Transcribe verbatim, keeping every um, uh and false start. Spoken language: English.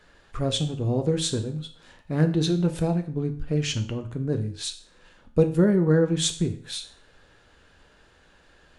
present at all their sittings, and is indefatigably patient on committees, but very rarely speaks.